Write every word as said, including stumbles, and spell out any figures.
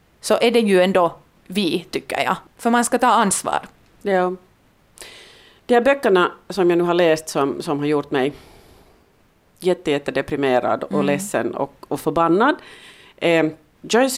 så är det ju ändå vi, tycker jag. För man ska ta ansvar. Ja. De här böckerna som jag nu har läst som, som har gjort mig jätte, jätte deprimerad och mm. ledsen och, och förbannad. Eh, Joyce